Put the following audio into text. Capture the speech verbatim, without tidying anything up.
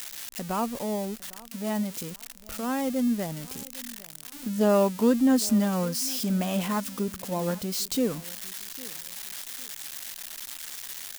Above all, vanity, pride and vanity. Though goodness knows he may have good qualities too.